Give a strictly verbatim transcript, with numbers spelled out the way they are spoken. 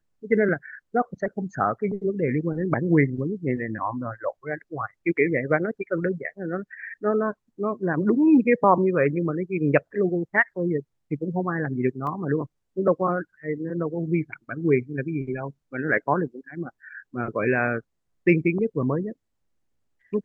Cho nên là nó sẽ không sợ cái vấn đề liên quan đến bản quyền vấn đề này nọ rồi lộ ra nước ngoài kiểu kiểu vậy, và nó chỉ cần đơn giản là nó nó nó nó làm đúng như cái form như vậy, nhưng mà nó chỉ nhập cái logo khác thôi thì cũng không ai làm gì được nó mà, đúng không? Nó đâu có nó đâu có vi phạm bản quyền hay là cái gì đâu, mà nó lại có được những cái mà mà gọi là tiên tiến nhất và mới nhất.